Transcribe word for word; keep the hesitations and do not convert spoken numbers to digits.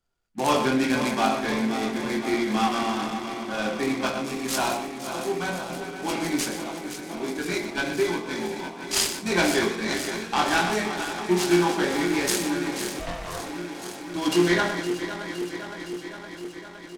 बहुत गंदी गंदी बात कहेंगे कि भाई तेरी माँ तेरी पत्नी के साथ, वो मैं बोल भी नहीं सकता, वो इतने गंदे होते हैं, इतने गंदे होते हैं। आप जानते हैं कुछ दिनों पहले भी ऐसे तो जो मेरा